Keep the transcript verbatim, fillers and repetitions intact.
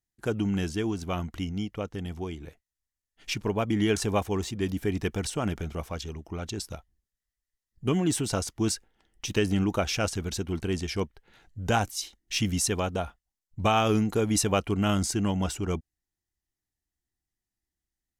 că Dumnezeu îți va împlini toate nevoile. Și probabil El se va folosi de diferite persoane pentru a face lucrul acesta. Domnul Iisus a spus, citesc din Luca șase, versetul treizeci și opt, dați și vi se va da, ba încă vi se va turna în sân o măsură.